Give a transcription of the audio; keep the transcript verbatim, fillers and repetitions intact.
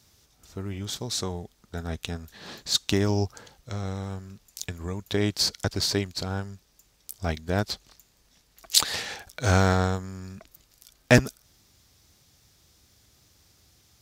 very useful. So then I can scale um, and rotate at the same time, like that. Um, and